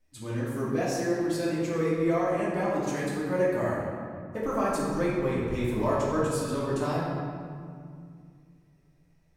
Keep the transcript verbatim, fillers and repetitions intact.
It's winner for Best zero percent Intro A B R and Balance Transfer Credit Card. It provides a great way to pay for large purchases over time.